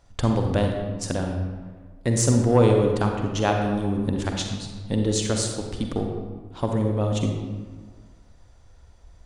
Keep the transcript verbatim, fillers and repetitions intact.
Tumbled Ben, said I, and some boy or a doctor jabbing you with infections, and distressful people hovering about you.